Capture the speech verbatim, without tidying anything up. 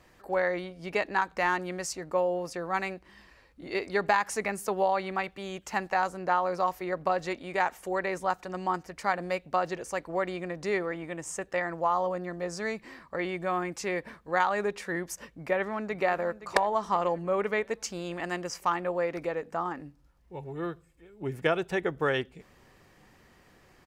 where you, you get knocked down, you miss your goals, you're running, your back's against the wall, you might be ten thousand dollars off of your budget, you got four days left in the month to try to make budget. It's like, what are you going to do? Are you going to sit there and wallow in your misery? Or are you going to rally the troops, get everyone together, call a huddle, motivate the team, and then just find a way to get it done? Well, we're, we've got to take a break.